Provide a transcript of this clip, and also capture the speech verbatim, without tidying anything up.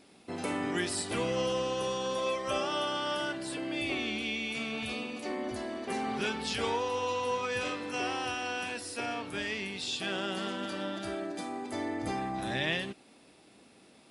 Restore unto me the joy of thy salvation. And